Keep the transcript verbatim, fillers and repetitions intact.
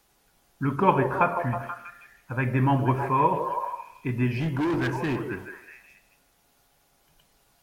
Le corps est trapu, avec des membres forts et des gigots assez épais.